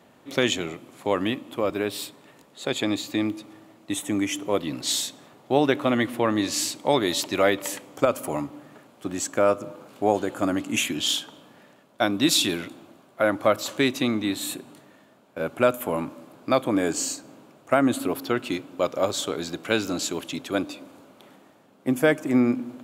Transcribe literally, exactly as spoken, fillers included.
Pleasure for me to address such an esteemed, distinguished audience. World Economic Forum is always the right platform to discuss world economic issues. And this year, I am participating in this uh, platform not only as Prime Minister of Turkey, but also as the presidency of G twenty. In fact, in